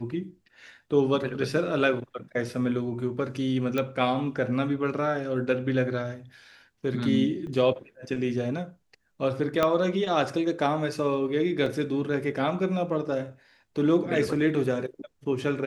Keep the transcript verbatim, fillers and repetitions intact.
की, तो वर्क बिल्कुल। प्रेशर अलग हो रखा है इस समय लोगों के ऊपर कि मतलब काम करना भी पड़ रहा है और डर भी लग रहा है फिर कि हम्म। जॉब चली जाए ना। और फिर क्या हो रहा है कि आजकल का काम ऐसा हो गया कि घर से दूर रह के काम करना पड़ता है, तो लोग बिल्कुल। आइसोलेट हो जा रहे हैं, सोशल